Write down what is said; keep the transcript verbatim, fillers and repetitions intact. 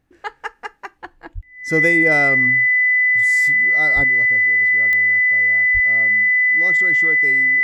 So they, um, I, I mean, like I, I guess we are going act by act. Um, long story short, they